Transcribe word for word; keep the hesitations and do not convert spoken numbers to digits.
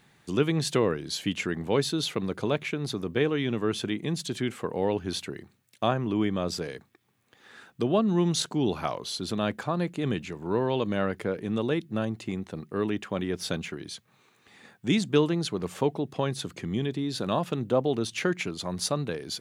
Living Stories, featuring voices from the collections of the Baylor University Institute for Oral History. I'm Louis Mazet. The one-room schoolhouse is an iconic image of rural America in the late nineteenth and early twentieth centuries. These buildings were the focal points of communities and often doubled as churches on Sundays